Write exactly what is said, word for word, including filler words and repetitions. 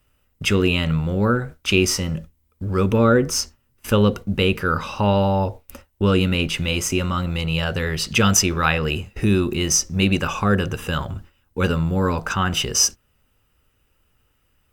Julianne Moore, Jason Robards, Philip Baker Hall, William H. Macy, among many others. John C. Reilly, who is maybe the heart of the film, or the moral conscience.